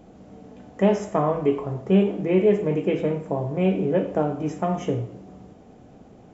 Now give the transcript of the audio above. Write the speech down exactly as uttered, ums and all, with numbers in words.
Tests found they contained various medication for male erectile dysfunction